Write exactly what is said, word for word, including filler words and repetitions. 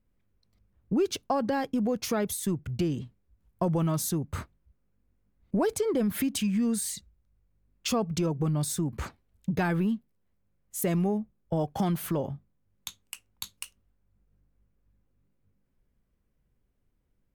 Which other Igbo tribe soup dey? Ogbono soup. Wetin dem fit use chop the ogbono soup? Garri, semo or corn flour?